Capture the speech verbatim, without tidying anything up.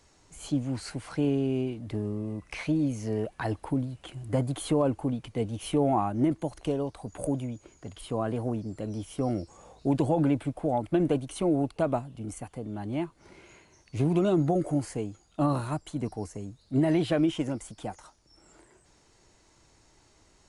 Si vous souffrez de crise alcoolique, d'addiction alcoolique, d'addiction à n'importe quel autre produit, d'addiction à l'héroïne, d'addiction aux drogues les plus courantes, même d'addiction au tabac d'une certaine manière, je vais vous donner un bon conseil, un rapide conseil. N'allez jamais chez un psychiatre.